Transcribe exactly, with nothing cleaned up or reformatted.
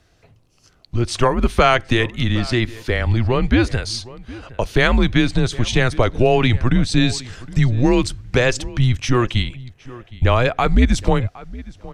Let's start with the fact that it is a family-run business. A family business which stands by quality and produces the world's best beef jerky. Now, I, I've made this point